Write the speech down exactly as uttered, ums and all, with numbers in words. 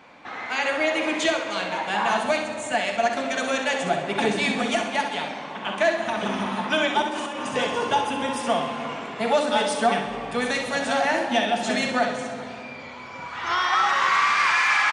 I had a really good joke lined up, man. I was waiting to say it, but I couldn't get a word edgeway because you were yap, yap, yap. Okay? Louis, I'm just like to say, that's a bit strong. It was a bit uh, strong. Yeah. Do we make friends right here? Yeah, let's Should we embrace?